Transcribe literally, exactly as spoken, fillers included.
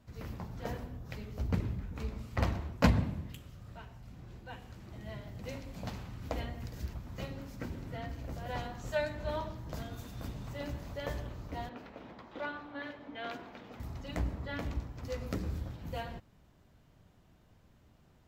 six, seven, six, six, back, back, and then do, then, do, then, ba-da, circle, one, two, then, then, from and up, do, then, do, then.